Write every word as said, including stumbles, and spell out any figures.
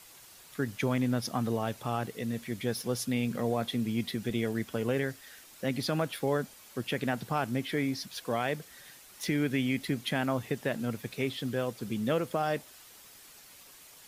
for joining us on the live pod. And if you're just listening or watching the YouTube video replay later, thank you so much for, for checking out the pod. Make sure you subscribe to the YouTube channel, hit that notification bell to be notified